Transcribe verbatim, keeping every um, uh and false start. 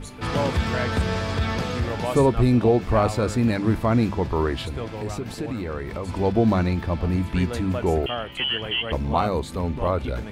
as well as Greg's Philippine Gold Processing and Refining Corporation, a subsidiary of global mining company B two Gold, a milestone project